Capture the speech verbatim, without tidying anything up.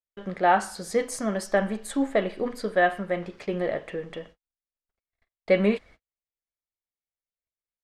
Glas zu sitzen und es dann wie zufällig umzuwerfen, wenn die Klingel ertönte. Der Milch